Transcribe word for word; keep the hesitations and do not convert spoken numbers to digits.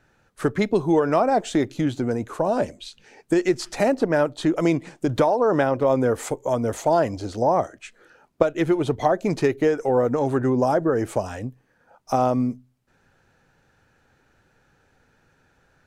for people who are not actually accused of any crimes. It's tantamount to, I mean, the dollar amount on their, on their fines is large. But if it was a parking ticket or an overdue library fine, um,